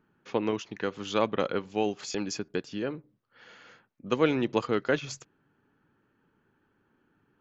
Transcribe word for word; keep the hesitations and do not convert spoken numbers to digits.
фан-наушников Jabra Evolve семьдесят пять E. Довольно неплохое качество.